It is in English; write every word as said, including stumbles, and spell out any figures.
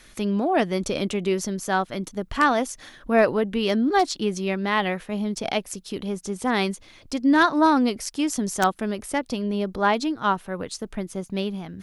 nothing more than to introduce himself into the palace, where it would be a much easier matter for him to execute his designs, did not long excuse himself from accepting the obliging offer which the princess made him.